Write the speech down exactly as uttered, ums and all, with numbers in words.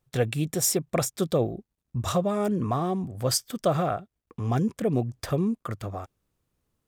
चित्रगीतस्य प्रस्तुतौ भवान् मां वस्तुतः मन्त्रमुग्धं कृतवान्।